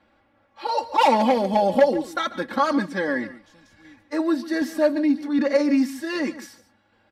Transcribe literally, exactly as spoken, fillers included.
Ho, ho, ho, ho, ho. Stop the commentary. It was just seventy-three to eighty-six.